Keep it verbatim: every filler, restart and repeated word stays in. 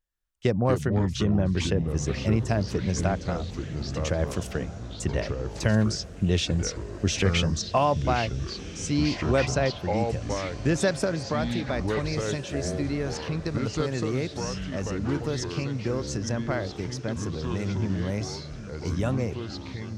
Get more Get from more your gym membership. Visit anytime fitness dot com to try it for free today. Terms, conditions, restrictions, all apply. See website for details. This episode is brought to you by twentieth Century Studios' Kingdom of the Planet of the Apes. As a ruthless king builds his empire at the expense of the remaining human race, a young ape